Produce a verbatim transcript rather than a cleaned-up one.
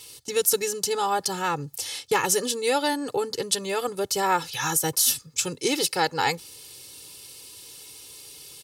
die wir zu diesem Thema heute haben. Ja, also Ingenieurin und Ingenieurin wird ja, ja seit schon Ewigkeiten eigentlich